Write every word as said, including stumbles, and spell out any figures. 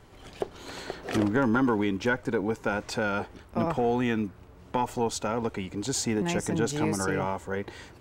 And we've got to remember we injected it with that uh, oh. Napoleon buffalo style. Look, you can just see the nice chicken just juicy. coming right off, right?